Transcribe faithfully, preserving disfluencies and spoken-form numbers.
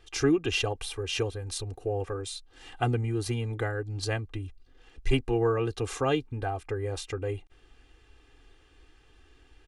True, the shops were shut in some quarters, and the museum gardens empty. People were a little frightened after yesterday.